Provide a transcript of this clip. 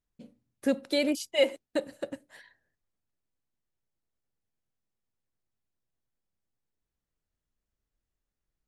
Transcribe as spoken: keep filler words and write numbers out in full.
Tıp gelişti.